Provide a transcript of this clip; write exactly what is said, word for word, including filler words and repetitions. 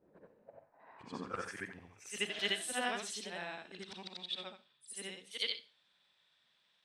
C'est peut-être ça aussi, la, les bons, tu vois. C'est...